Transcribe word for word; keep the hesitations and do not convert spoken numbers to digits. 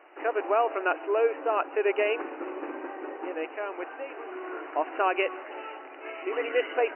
Covered well from that slow start to the game. Here they come with Steve. Off target. Too many misplaced